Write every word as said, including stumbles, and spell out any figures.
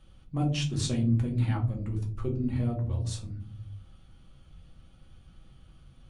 Much the same thing happened with Pudd'nhead Wilson.